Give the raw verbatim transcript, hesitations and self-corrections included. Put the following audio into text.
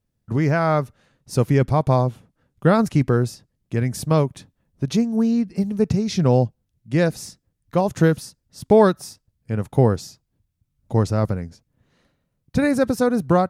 We have Sophia Popov, Groundskeepers, Getting Smoked, the Jingweed Invitational, Gifts, Golf Trips, Sports, and of course, Course Happenings. Today's episode is brought